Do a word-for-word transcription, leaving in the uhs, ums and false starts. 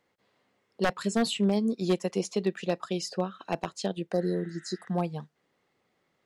La présence humaine y est attestée depuis la préhistoire à partir du Paléolithique moyen.